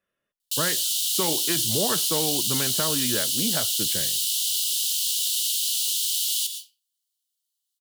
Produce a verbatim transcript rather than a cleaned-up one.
right? So it's more so the mentality that we have to change.